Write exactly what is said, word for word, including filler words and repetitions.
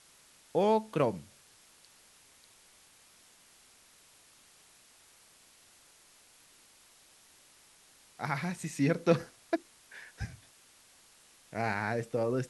o Chrome. Ah, sí, cierto. Ah, es todo.